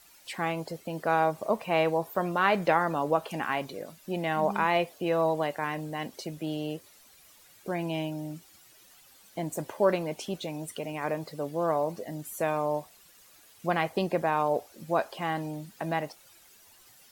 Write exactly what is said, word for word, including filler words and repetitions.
trying to think of, okay, well, for my Dharma, what can I do? You know, mm-hmm. I feel like I'm meant to be bringing and supporting the teachings, getting out into the world. And so when I think about what can a meditator